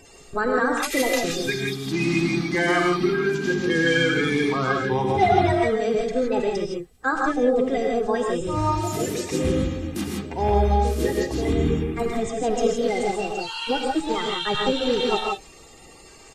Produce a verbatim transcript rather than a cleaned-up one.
One last selection. Negative. After all the clover voices. And there's plenty of years ahead. What's this now? I think we got